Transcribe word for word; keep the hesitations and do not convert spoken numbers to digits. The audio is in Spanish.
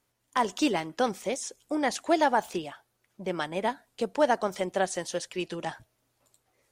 Alquila entonces una escuela vacía, de manera que pueda concentrarse en su escritura.